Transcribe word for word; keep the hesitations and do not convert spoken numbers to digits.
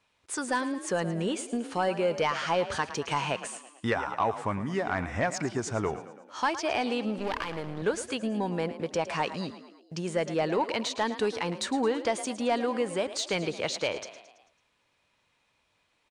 zusammen zur nächsten Folge der Heilpraktiker-Hacks. Ja, auch von mir ein herzliches Hallo. Heute erleben wir einen lustigen Moment mit der K I. Dieser Dialog entstand durch ein Tool, das die Dialoge selbstständig erstellt.